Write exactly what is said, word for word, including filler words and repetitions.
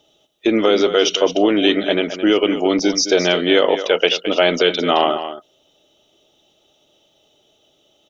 Hinweise bei Strabon legen einen früheren Wohnsitz der Nervier auf der rechten Rheinseite nahe.